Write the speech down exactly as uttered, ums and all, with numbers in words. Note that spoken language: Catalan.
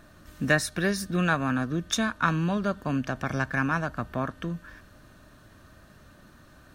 Després d'una bona dutxa, amb molt de compte per la cremada que porto,